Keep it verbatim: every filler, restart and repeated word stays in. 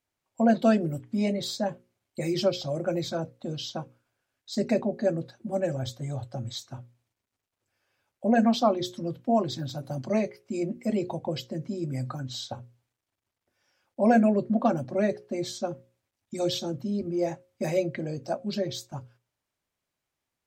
Olen toiminut pienissä ja isoissa organisaatioissa sekä kokenut monenlaista johtamista. Olen osallistunut puolisen sataan projektiin eri kokoisten tiimien kanssa. Olen ollut mukana projekteissa, joissa on tiimiä ja henkilöitä useista